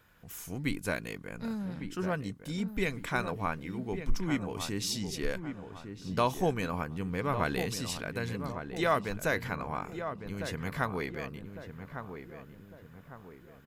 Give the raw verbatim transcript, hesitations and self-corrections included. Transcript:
伏笔在那边的。嗯，就算你第一遍看的话，你如果不注意某些细节，你到后面的话你就没办法联系起来。但是你第二遍再看的话，因为前面看过一遍，你前面看过一遍，你前面看过一遍。